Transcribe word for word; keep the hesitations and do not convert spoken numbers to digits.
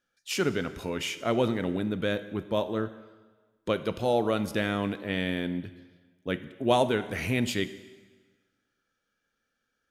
Should have been a push. I wasn't going to win the bet with Butler, but DePaul runs down and, like, while they're, the handshake